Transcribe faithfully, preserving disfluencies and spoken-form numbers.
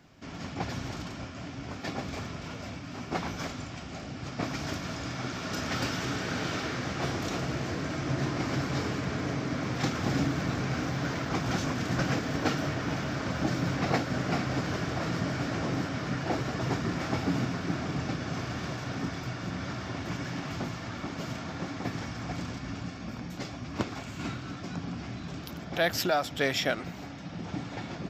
Tesla station.